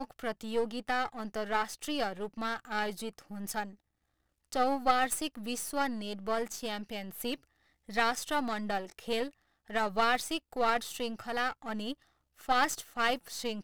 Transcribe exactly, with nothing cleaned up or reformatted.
प्रमुख प्रतियोगिता अन्तर्राष्ट्रिय रूपमा आयोजित हुन्छन्। चौवार्षिक विश्व नेटबल च्याम्पियनसिप, राष्ट्रमण्डल खेल र वार्षिक क्वाड शृङ्खला अनि फास्ट फाइभ शृङ्खला